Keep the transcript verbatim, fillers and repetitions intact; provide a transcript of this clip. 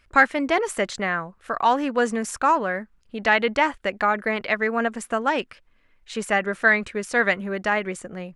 Parfen Denisich now, for all he was no scholar, he died a death that God grant every one of us the like, she said, referring to a servant who had died recently.